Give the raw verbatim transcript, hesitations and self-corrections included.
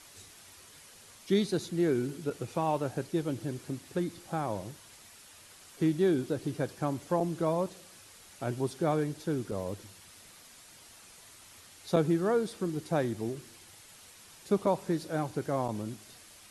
Jesus knew that the Father had given him complete power. He knew that he had come from God and was going to God. So he rose from the table, took off his outer garment,